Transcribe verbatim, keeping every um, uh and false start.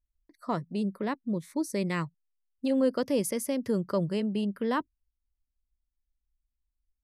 khỏi Bean Club một phút giây nào. Nhiều người có thể sẽ xem thường cổng game Bean Club.